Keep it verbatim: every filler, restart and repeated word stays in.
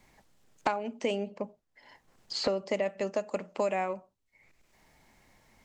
Há um tempo. Sou terapeuta corporal.